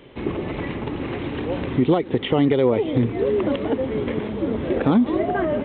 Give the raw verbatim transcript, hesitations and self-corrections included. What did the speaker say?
You'd like to try and get away. Can't?